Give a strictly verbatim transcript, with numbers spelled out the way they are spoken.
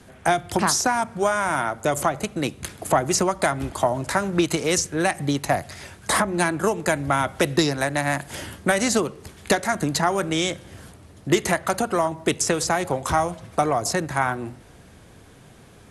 ผมทราบว่าแต่ฝ่ายเทคนิคฝ่ายวิศวกรรมของทั้ง บี ที เอส และ ดี แท็ก ทำงานร่วมกันมาเป็นเดือนแล้วนะฮะในที่สุดกระทั่งถึงเช้าวันนี้ ดี แท็ก เขาทดลองปิดเซลล์ไซต์ของเขาตลอดเส้นทาง